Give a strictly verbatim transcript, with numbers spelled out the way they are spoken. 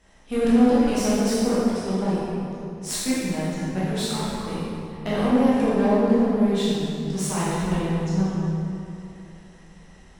He would hold a piece of his work to the light, scrutinize it microscopically, and only after long deliberation decide to weigh its money.